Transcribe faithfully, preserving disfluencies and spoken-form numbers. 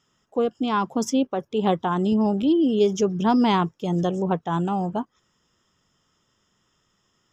कोई अपनी आँखों से ही पट्टी हटानी होगी। ये जो भ्रम है आपके अंदर वो हटाना होगा।